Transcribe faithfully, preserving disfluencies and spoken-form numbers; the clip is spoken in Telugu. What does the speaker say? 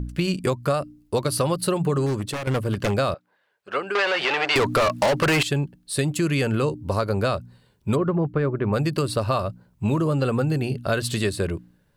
పి యొక్క ఒక సంవత్సరం పొడవు విచారణ ఫలితంగా రెండువేల ఎనిమిది యొక్క ఆపరేషన్ సెంచూరియన్లో భాగంగా నూట ముప్పై ఒకటి మందితో సహా మూడు వందల మందిని అరెస్టు చేశారు.